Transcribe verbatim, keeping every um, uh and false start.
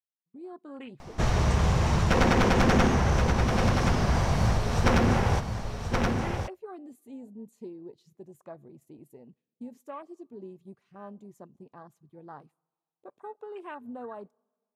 Real belief. If you're in the season two, which is the discovery season, you've started to believe you can do something else with your life, but probably have no idea